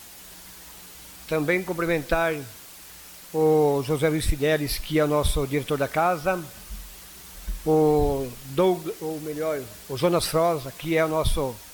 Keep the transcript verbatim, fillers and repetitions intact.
Também cumprimentar o José Luiz Fidelis, que é o nosso diretor da casa, o Doug, ou melhor, o Jonas Froza, que é o nosso